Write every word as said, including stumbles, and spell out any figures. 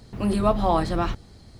มึงคิดว่าพอใช่ปะ